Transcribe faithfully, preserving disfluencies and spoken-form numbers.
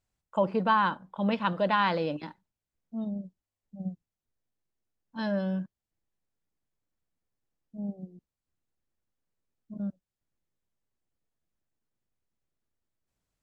เขาคิดว่าเขาไม่ทำก็ได้อะไรอย่างเงี้ยอืมอืมเอออืมอืม